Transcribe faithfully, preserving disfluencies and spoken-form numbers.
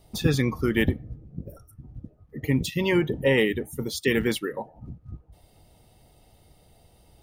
This included continued aid for the State of Israel.